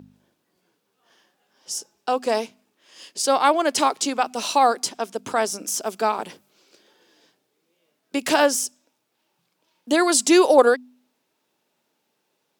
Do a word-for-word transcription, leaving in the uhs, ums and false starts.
Okay. So I want to talk to you about the heart of the presence of God. Because there was due order.